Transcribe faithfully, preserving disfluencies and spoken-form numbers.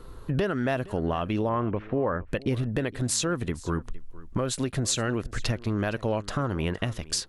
been a medical lobby long before, but it had been a conservative group, mostly concerned with protecting medical autonomy and ethics.